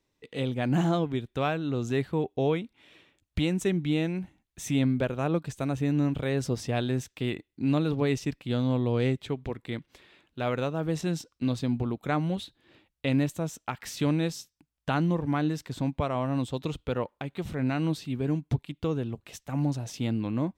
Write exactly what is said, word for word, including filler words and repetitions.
el ganado virtual, los dejo hoy. Piensen bien si en verdad lo que están haciendo en redes sociales, que no les voy a decir que yo no lo he hecho, porque la verdad a veces nos involucramos en estas acciones tan normales que son para ahora nosotros, pero hay que frenarnos y ver un poquito de lo que estamos haciendo, ¿no?